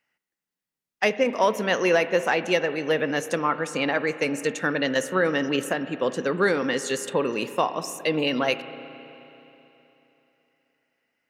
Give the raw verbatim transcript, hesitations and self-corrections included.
I think ultimately, like, this idea that we live in this democracy and everything's determined in this room and we send people to the room is just totally false. I mean, like,